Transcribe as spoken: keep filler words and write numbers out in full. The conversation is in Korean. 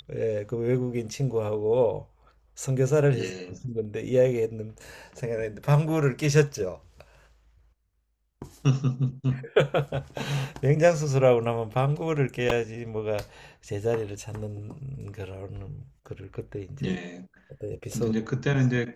예, 그 외국인 친구하고 선교사를 해서 예. 오신 건데 이야기했는 생각나는데 방구를 끼셨죠. 명장 수술하고 나면 방구를 깨야지 뭐가 제자리를 찾는 거라는 거를 그때 이제 예. 어떤 근데 에피소드. 이제 그때는 이제